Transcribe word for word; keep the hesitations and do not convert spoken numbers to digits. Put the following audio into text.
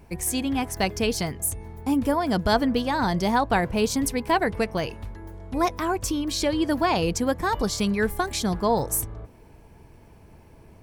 exceeding expectations, and going above and beyond to help our patients recover quickly. Let our team show you the way to accomplishing your functional goals.